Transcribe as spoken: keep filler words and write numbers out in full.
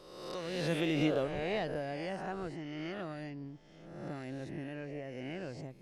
Se felicita, ¿no? Eh, todavía estamos en enero, en, no, en los primeros días de enero, o sea que...